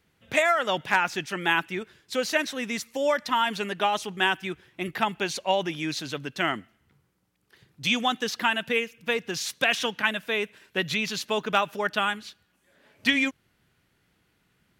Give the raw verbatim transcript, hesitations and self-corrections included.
Parallel passage from Matthew. So essentially these four times in the Gospel of Matthew encompass all the uses of the term. Do you want this kind of faith, faith, this special kind of faith that Jesus spoke about four times? Do you?